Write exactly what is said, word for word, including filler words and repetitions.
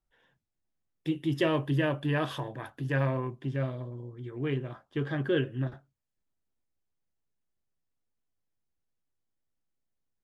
比比较比较比较好吧，比较比较有味道，就看个人了。